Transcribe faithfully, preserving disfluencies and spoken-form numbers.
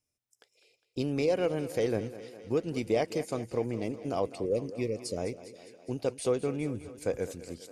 In mehreren Fällen wurden die Werke von prominenten Autoren ihrer Zeit unter Pseudonym veröffentlicht.